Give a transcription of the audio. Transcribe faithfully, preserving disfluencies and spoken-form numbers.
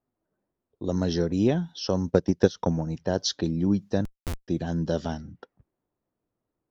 La majoria són petites comunitats que lluiten per tirar endavant.